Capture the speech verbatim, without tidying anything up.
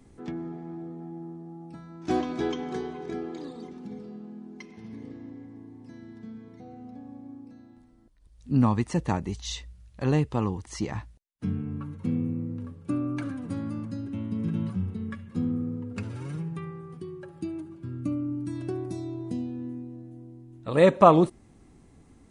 Novica Tadić, Lepa Lucija. Lepa Lucija.